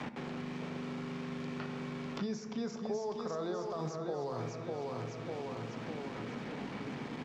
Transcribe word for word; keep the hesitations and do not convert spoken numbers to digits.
Кис-кис, Кола, королева танцпола.